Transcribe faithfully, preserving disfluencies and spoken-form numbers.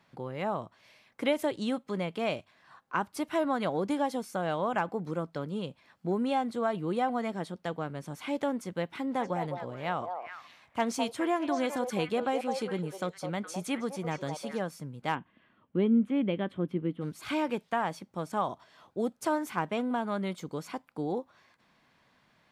거예요. 그래서 이웃분에게 앞집 할머니 어디 가셨어요? 라고 물었더니 몸이 안 좋아 요양원에 가셨다고 하면서 살던 집을 판다고 하는 거예요. 당시 초량동에서 재개발 소식은 있었지만 지지부진하던 시기였습니다. 왠지 내가 저 집을 좀 사야겠다 싶어서 오천사백만 원을 주고 샀고